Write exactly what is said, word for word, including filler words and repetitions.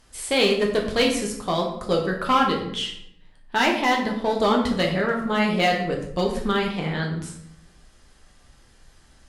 Say that the place is called Clover Cottage. I had to hold on to the hair of my head with both my hands.